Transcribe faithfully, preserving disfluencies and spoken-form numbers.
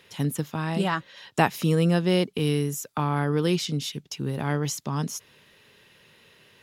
intensify. Yeah. That feeling of it is our relationship to it, our response.